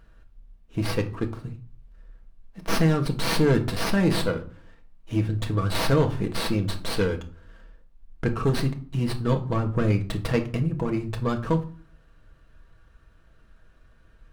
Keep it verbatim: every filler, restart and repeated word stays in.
he said quickly. It sounds absurd to say so. Even to myself it seems absurd, because it is not my way to take anybody into my confidence.